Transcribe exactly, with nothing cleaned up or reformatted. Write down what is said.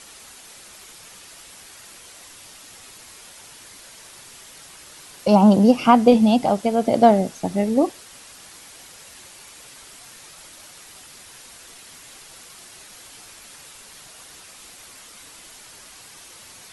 يعني ليك حد هناك او كده تقدر تسافر له؟